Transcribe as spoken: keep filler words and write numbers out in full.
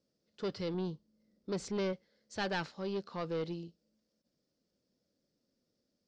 توتمی مثل صدف‌های کاوری.